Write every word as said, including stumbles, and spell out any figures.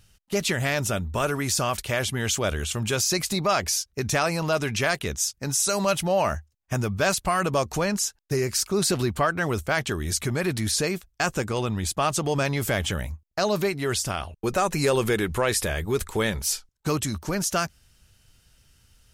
Get your hands on buttery soft cashmere sweaters from just sixty bucks, Italian leather jackets, and so much more. And the best part about Quince, they exclusively partner with factories committed to safe, ethical, and responsible manufacturing. Elevate your style without the elevated price tag with Quince. Go to quince dot com.